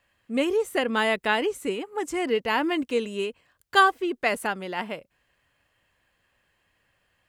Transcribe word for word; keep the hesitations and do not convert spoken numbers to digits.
میری سرمایہ کاری سے مجھے ریٹائرمنٹ کے لیے کافی پیسہ ملا ہے۔